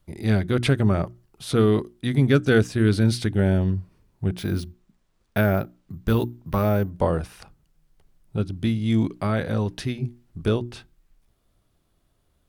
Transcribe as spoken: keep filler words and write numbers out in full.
Yeah, go check him out. So you can get there through his Instagram, which is at Built by Barth. That's B U I L T, Built